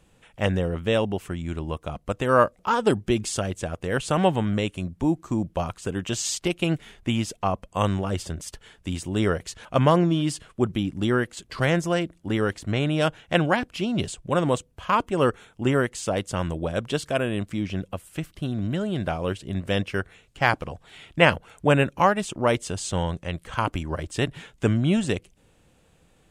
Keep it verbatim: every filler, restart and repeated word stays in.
and they're available for you to look up. But there are other big sites out there, some of them making buku bucks, that are just sticking these up unlicensed, these lyrics. Among these would be Lyrics Translate, Lyrics Mania, and Rap Genius, one of the most popular lyrics sites on the web, just got an infusion of fifteen million dollars in venture capital. Now, when an artist writes a song and copyrights it, the music